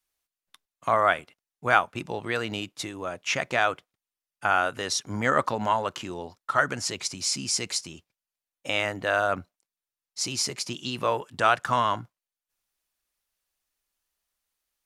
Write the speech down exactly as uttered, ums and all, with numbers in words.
All right. Well, people really need to uh, check out uh, this miracle molecule, carbon sixty, C sixty, and um c sixty evo dot com.